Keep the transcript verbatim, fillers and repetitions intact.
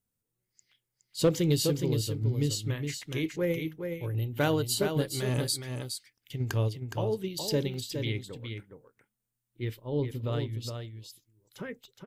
Something as simple as a mismatched gateway or an invalid subnet mask can cause all these settings to be ignored. If all of the values typed